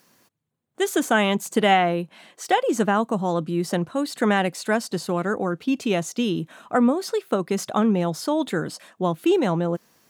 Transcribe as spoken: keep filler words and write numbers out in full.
This is Science Today. Studies of alcohol abuse and post-traumatic stress disorder, or P T S D, are mostly focused on male soldiers, while female military